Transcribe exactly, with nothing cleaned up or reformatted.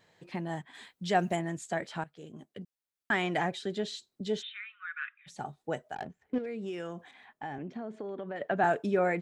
kind of jump in and start talking, do you mind actually just just sharing more about yourself with us? Who are you? Um, tell us a little bit about your